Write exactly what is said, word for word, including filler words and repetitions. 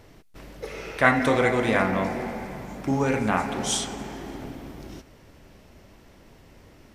Canto gregoriano, Puer Natus.